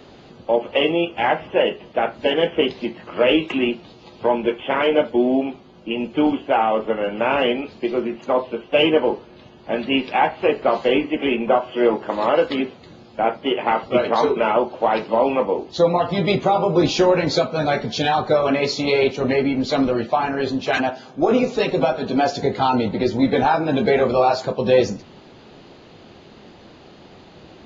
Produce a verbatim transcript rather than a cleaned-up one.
of any asset that benefited greatly from the China boom in two thousand nine, because it's not sustainable. And these assets are basically industrial commodities that have become right, so, now quite vulnerable. So, Mark, you'd be probably shorting something like a Chinalco and A C H, or maybe even some of the refineries in China. What do you think about the domestic economy? Because we've been having the debate over the last couple of days.